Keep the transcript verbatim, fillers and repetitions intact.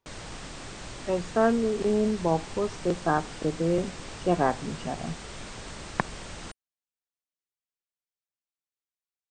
ارسال این با پست ثبت شده چقدر می شود؟